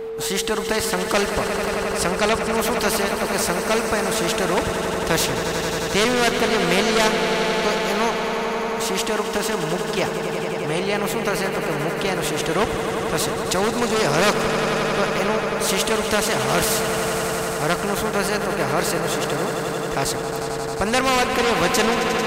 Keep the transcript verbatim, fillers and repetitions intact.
शिष्ट रूप थाय संकल्प। संकल्पनुं शुं थशे तो के संकल्प एनुं शिष्ट रूप थशे। तेवी वात करीए मेलिया तो एनुं शिष्ट रूप थशे मुक्या। मेलियानुं शुं थशे तो के मुक्यानुं शिष्ट रूप थशे। चौदमું જોઈએ હરખ તો એનું શિષ્ટ રૂપ થશે હર્ષ। હરખનું શું થશે તો કે હર્ષ એનું શિષ્ટ રૂપ થશે। પંદરમા વાત કરીએ વચનું